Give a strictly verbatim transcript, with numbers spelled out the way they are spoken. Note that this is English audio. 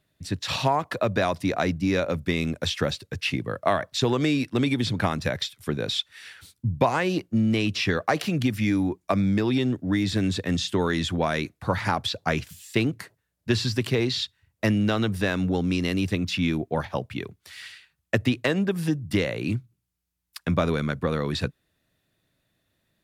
to talk about the idea of being a stressed achiever. All right, so let me let me give you some context for this. By nature, I can give you a million reasons and stories why perhaps I think this is the case, and none of them will mean anything to you or help you. At the end of the day, and by the way, my brother always had